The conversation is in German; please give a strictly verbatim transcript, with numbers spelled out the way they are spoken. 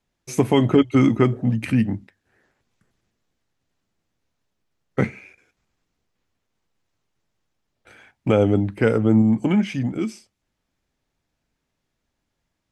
Was davon könnte, könnten die kriegen? Nein, wenn, ke- wenn unentschieden ist,